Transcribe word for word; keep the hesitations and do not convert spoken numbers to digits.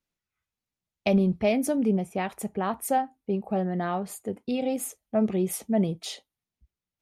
En in pensum d'ina tiarza plazza vegn quel menaus dad Iris Lombris Manetsch.